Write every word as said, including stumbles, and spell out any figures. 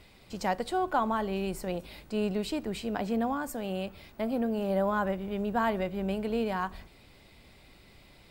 Chicha the cho kama lady swing, the Lucy to she my genoa swing, and can only a be mi body be mingle.